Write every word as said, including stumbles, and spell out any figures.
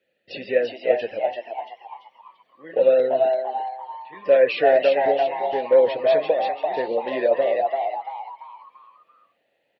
期间我知道我们在试验当中并没有什么声望，这个我们意料到了。